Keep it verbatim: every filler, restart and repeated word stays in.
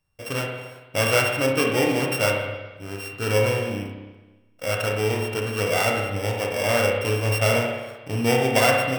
Mas acho que não pegou muito, cara. O Super-Homem acabou todo jogado de novo agora. Depois lançaram o novo Batman,